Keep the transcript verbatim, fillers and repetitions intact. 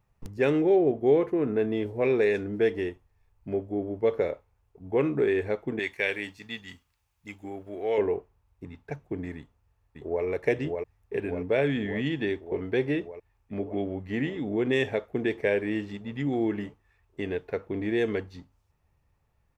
Jangowo goto nani holla en mbege mo Gobubaka gonɗo e hakkunde kareji ɗiɗi ɗi Gobu Olo iɗi takkondiri walla kadi eɗen mbawi wiide ko mbege mo Gobu Giri woni hakkunde kareji ɗiɗi oli ina takkondiri e majji.